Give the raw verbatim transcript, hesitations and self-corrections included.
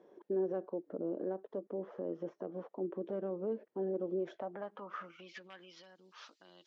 na zakup laptopów, zestawów komputerowych, ale również tabletów, wizualizerów